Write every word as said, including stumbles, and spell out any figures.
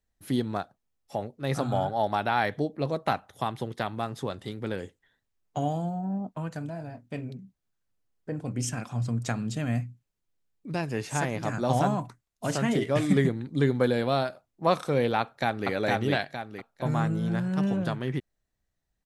ฟิล์มอะของในสมองออกมาได้ปุ๊บแล้วก็ตัดความทรงจำบางส่วนทิ้งไปเลยอ๋ออ๋อจำได้แล้วเป็นเป็นผลปีศาจความทรงจำใช่ไหมน่าจะใช่สักครับแล้วอย่างอ๋อซันอ๋อใช่ ซันจิก็ลืมลืมไปเลยว่าว่าเคยรักกันหรืออะไรนี่แหละประมาณนี้นะถ้าผมจำไม่ผิด